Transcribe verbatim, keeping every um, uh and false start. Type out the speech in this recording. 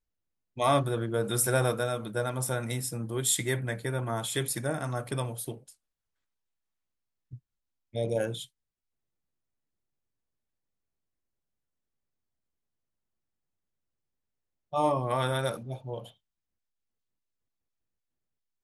ما ده بيبقى، بس لا لا، ده انا ده انا مثلا ايه، سندوتش جبنه كده مع الشيبسي ده، انا كده مبسوط. لا ده عيش. اه اه لا لا، ده حوار.